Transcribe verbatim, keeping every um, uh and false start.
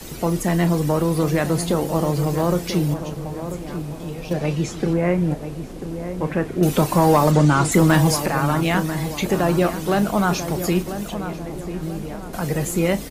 policajného zboru so žiadosťou o rozhovor, či tiež registruje počet útokov alebo násilného správania, či teda ide len o náš pocit agresie.